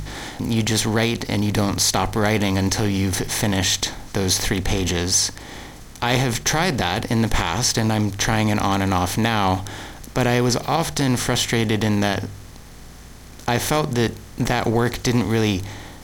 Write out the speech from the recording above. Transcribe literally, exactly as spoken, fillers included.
You just write and you don't stop writing until you've finished those three pages. I have tried that in the past, and I'm trying it on and off now, but I was often frustrated in that I felt that that work didn't really